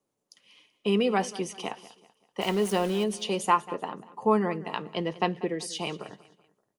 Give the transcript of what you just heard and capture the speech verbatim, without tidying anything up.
Amy rescues Kif. The Amazonians chase after them, cornering them in the Femputer's chamber.